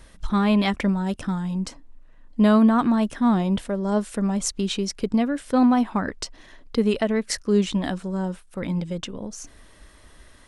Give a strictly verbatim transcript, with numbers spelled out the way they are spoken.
pine after my kind. No, not my kind, for love for my species could never fill my heart to the utter exclusion of love for individuals.